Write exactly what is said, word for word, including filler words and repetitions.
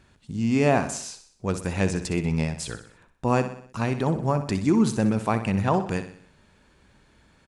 Yes, was the hesitating answer, but I don't want to use them if I can help it.